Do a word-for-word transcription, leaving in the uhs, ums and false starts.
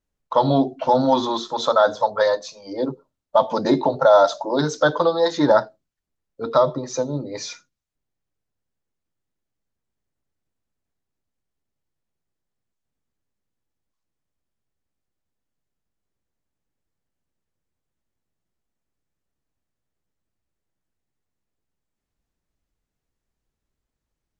Como, como os, os funcionários vão ganhar dinheiro para poder comprar as coisas para a economia girar. Eu estava pensando nisso.